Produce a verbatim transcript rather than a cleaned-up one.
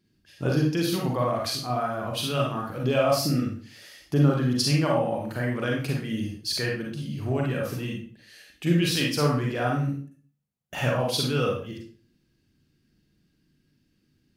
Det, det er super godt observeret, Mark, og det er også sådan, det er noget, det vi tænker over omkring, hvordan kan vi skabe værdi hurtigere, fordi dybest set, så vil vi gerne have observeret et